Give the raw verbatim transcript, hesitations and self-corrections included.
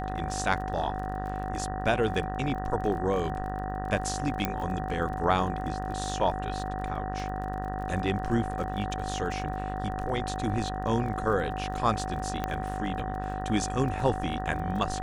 in sackcloth is better than any purple robe, that sleeping on the bare ground is the softest couch. And in proof of each assertion, he points to his own courage, constancy, and freedom, to his own healthy and muscular